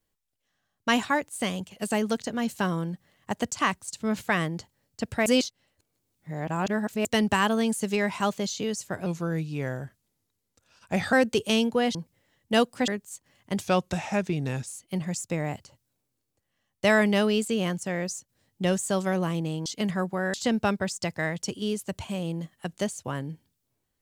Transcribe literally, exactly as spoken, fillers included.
My heart sank as I looked at my phone at the text from a friend to praise her daughter. Her face had been battling severe health issues for over a year. I heard the anguish, no words, and felt the heaviness in her spirit. There are no easy answers, no silver lining in her words and bumper sticker to ease the pain of this one.